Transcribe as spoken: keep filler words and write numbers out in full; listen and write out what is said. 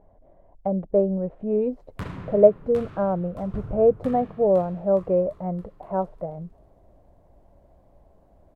and being refused, collected an army and prepared to make war on Helge and Halfdan.